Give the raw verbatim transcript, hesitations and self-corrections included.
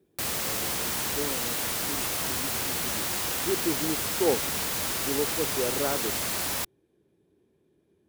Тут из мостов философия радости.